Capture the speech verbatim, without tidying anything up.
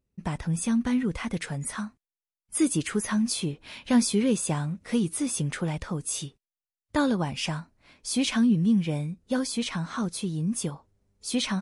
把藤箱搬入他的船舱，自己出舱去，让徐瑞祥可以自行出来透气。到了晚上，徐长宇命人邀徐长浩去饮酒，徐长